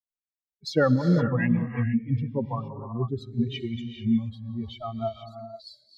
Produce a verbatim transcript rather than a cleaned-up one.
The ceremonial branding is an integral part of the religious initiation in most Vaishnava sects.